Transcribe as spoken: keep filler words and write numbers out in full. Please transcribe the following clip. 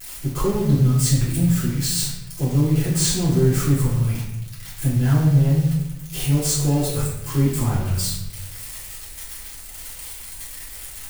The cold did not seem to increase, although it had snowed very frequently, and now and then hail squalls of great violence.